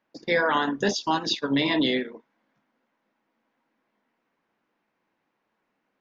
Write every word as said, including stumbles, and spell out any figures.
appear on This One's for Me and You.